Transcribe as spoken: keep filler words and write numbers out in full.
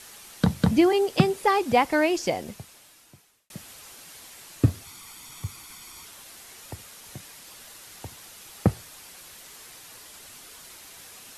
Doing inside decoration.